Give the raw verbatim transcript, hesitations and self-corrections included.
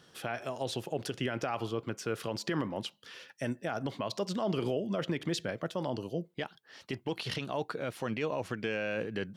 Alsof Omtzigt hier aan tafel zat met uh, Frans Timmermans. En ja, nogmaals, dat is een andere rol. Daar is niks mis mee, maar het is wel een andere rol. Ja, dit blokje ging ook uh, voor een deel over de, de